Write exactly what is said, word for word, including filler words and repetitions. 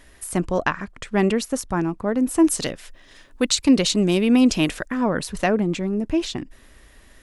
Simple act renders the spinal cord insensitive, which condition may be maintained for hours without injuring the patient.